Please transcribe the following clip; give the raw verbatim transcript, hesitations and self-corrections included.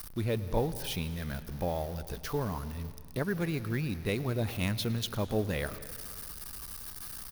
We had both seen them at the ball at the Turon, and everybody agreed they were the handsomest couple there.